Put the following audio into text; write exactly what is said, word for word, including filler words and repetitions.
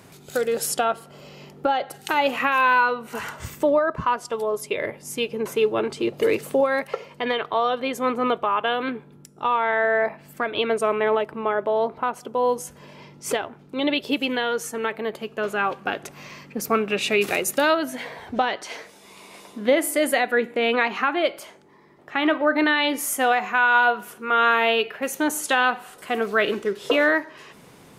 produce stuff. But I have four pasta bowls here. So you can see one, two, three, four. And then all of these ones on the bottom are from Amazon. They're like marble pasta bowls. So I'm going to be keeping those. So I'm not going to take those out, but just wanted to show you guys those. But this is everything. I have it kind of organized. So I have my Christmas stuff kind of right in through here.